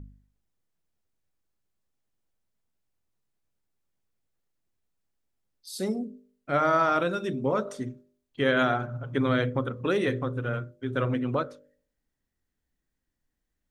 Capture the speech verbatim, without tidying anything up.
Sim, a arena de bot, que é a, a que não é contra player, é contra literalmente um bot,